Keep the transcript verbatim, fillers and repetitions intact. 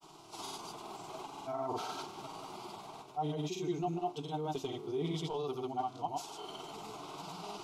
Now, I choose not, not to do anything with these, other than when I'm off.